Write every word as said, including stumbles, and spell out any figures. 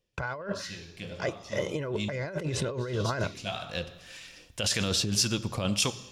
power. I, you know, I don't think it's an overrated lineup. Det er klart, at der skal noget selvtillid på konto,